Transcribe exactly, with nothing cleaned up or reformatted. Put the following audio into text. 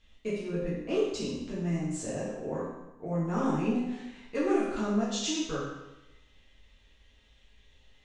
If you had been eighteen, the man said, or or nine, it would have come much cheaper.